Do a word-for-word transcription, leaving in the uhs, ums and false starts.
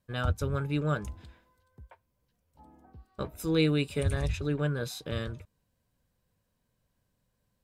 Now it's a one v one. Hopefully we can actually win this, and